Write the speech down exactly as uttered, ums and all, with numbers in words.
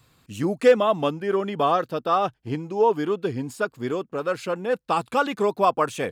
યુ.કે.માં મંદિરોની બહાર થતા હિન્દુઓ વિરુદ્ધ હિંસક વિરોધ પ્રદર્શનને તાત્કાલિક રોકવા પડશે.